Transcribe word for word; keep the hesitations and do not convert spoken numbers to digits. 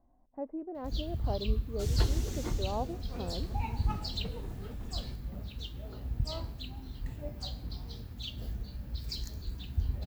Has he been acting a part in his relationship for all this time?